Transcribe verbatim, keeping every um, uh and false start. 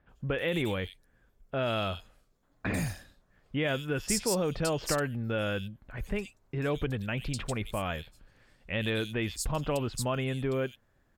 But anyway, uh, yeah, the Cecil Hotel started in the, I think it opened in nineteen twenty-five, and uh, they pumped all this money into it,